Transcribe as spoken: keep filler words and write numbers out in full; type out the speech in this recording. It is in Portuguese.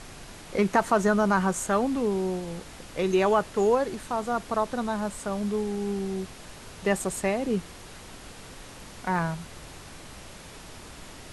Ele tá fazendo a narração do. Ele é o ator e faz a própria narração do dessa série? Ah,